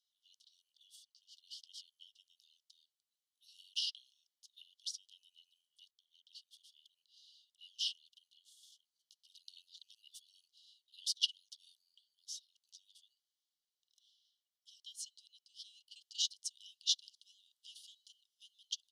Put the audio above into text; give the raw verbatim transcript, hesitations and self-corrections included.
oder ein öffentlich-rechtlicher Medieninhalte herstellt, aber sie dann in einem wettbewerblichen Verfahren ausschreibt und auf die dann einfach im Nachhinein ausgestrahlt werden. Was halten Sie davon? Ja, da sind wir natürlich eher kritisch dazu eingestellt, weil wir finden, wenn man schon